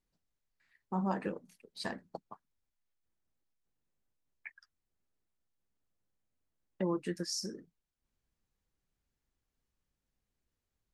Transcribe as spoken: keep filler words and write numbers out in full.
然后后来就下礼拜。哎，我觉得是。